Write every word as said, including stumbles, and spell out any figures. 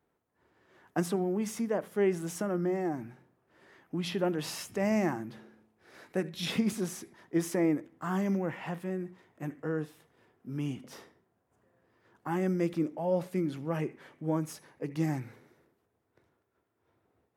And so when we see that phrase, the Son of Man, we should understand that Jesus is saying, I am where heaven and earth meet. I am making all things right once again.